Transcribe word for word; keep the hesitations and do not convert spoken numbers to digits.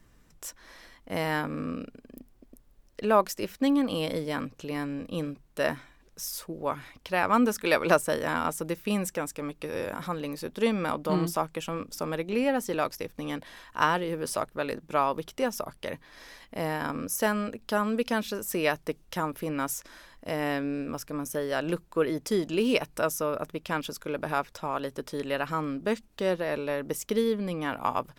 Eh, lagstiftningen är egentligen inte så krävande skulle jag vilja säga. Alltså det finns ganska mycket handlingsutrymme och de mm. saker som, som regleras i lagstiftningen är i huvudsak väldigt bra och viktiga saker. Eh, sen kan vi kanske se att det kan finnas eh, vad ska man säga, luckor i tydlighet. Alltså att vi kanske skulle behövt ha lite tydligare handböcker eller beskrivningar av